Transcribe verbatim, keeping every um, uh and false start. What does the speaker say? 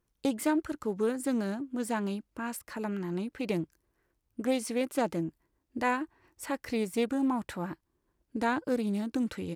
इग्जामफोरखौबो जोङो मोजाङै पास खालामनानै फैदों, ग्रेजुवेट जादों। दा साख्रि जेबो मावथ'आ, दा ओरैनो दंथ'यो।